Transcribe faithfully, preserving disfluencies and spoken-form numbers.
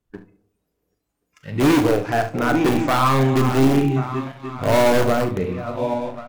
and evil hath not been found in thee all thy days.